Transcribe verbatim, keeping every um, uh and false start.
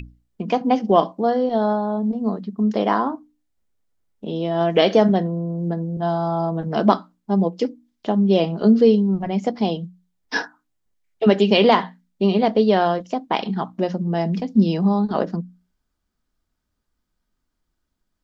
tìm cách network với uh, mấy người trong công ty đó, thì uh, để cho mình mình uh, mình nổi bật hơn một chút trong dàn ứng viên mà đang xếp hàng. Nhưng mà chị nghĩ là chị nghĩ là bây giờ các bạn học về phần mềm chắc nhiều hơn học về phần